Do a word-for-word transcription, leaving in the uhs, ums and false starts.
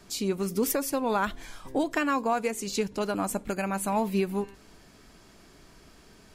do seu celular, o Canal Gov, e assistir toda a nossa programação ao vivo.